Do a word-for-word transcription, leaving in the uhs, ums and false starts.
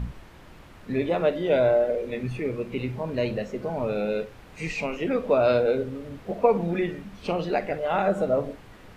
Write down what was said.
Le gars m'a dit, euh, mais monsieur, votre téléphone, là, il a sept ans, euh, juste changez-le, quoi. Euh, pourquoi vous voulez changer la caméra? Ça va vous